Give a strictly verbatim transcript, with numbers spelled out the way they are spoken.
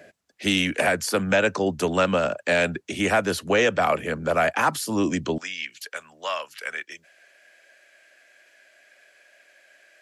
He had some medical dilemma, and he had this way about him that I absolutely believed and loved, and it, it